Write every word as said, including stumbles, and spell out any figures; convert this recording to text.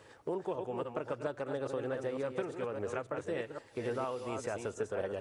उनको हुकूमत पर कब्जा करने का सोचना चाहिए और फिर उसके बाद मिसरा पढ़ते हैं कि जज़ाउद्दीन सियासत से तो रह जाए।